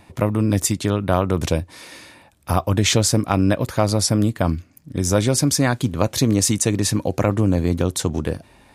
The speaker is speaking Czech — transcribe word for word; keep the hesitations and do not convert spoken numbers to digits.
opravdu necítil dál dobře. A odešel jsem a neodcházel jsem nikam. Zažil jsem si nějaký dva, tři měsíce, kdy jsem opravdu nevěděl, co bude.